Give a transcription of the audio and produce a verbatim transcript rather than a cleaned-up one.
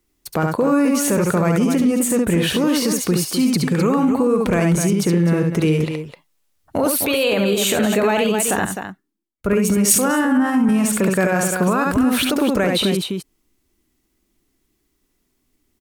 Успокоить руководительнице пришлось испустить громкую пронзительную трель. «Успеем еще наговориться», — произнесла она, несколько раз квакнув, чтобы прочесть